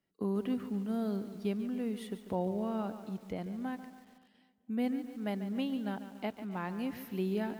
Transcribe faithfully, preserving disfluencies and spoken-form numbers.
otte hundrede hjemløse borgere i Danmark, men man mener, at mange flere